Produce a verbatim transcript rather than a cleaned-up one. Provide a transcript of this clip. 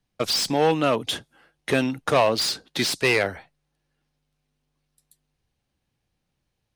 of small note can cause despair.